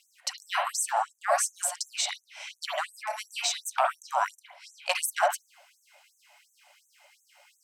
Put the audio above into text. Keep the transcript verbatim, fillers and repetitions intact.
To view or store your solicitation, your note recommendations are online. It is not